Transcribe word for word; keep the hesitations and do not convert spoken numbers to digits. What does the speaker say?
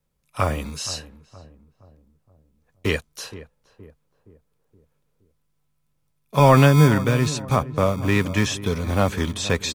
Eins. Ett. Arne Murbergs pappa blev dyster när han fyllt sextio.